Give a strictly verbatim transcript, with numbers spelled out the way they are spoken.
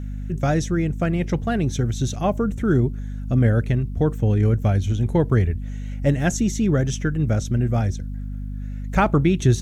Advisory and financial planning services offered through American Portfolio Advisors Incorporated, an S E C registered investment advisor. Copper Beech's